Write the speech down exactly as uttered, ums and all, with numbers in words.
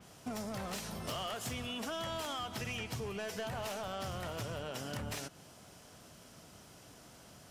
ఆ సింహాద్రి కులదా